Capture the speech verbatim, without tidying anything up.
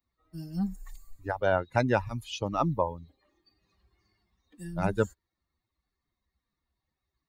Mhm. Ja, aber er kann ja Hanf schon anbauen. Ja. Er hat ja